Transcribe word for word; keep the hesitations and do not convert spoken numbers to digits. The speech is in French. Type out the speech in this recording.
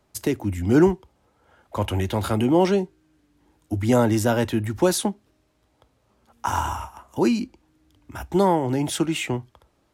steak ou du melon quand on est en train de manger, ou bien les arêtes du poisson. Ah oui, maintenant on a une solution.